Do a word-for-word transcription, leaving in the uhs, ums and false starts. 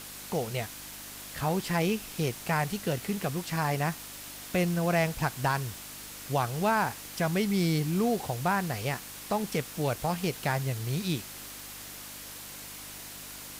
โกะเนี่ยเขาใช้เหตุการณ์ที่เกิดขึ้นกับลูกชายนะเป็นแรงผลักดันหวังว่าจะไม่มีลูกของบ้านไหนอ่ะต้องเจ็บปวดเพราะเหตุการณ์อย่างนี้อีก